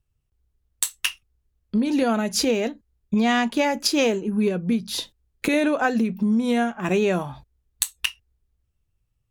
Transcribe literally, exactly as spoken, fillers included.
Milion acel nya ki acel i wi abich kelo alip mia aryo.